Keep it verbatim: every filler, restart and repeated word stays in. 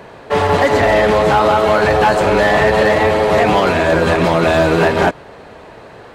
Echemos abajo la estación de tren, demoler, demoler la estación.